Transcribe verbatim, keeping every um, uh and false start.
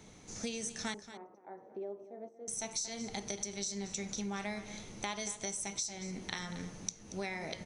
please contact our field services section at the Division of Drinking Water. That is the section um, where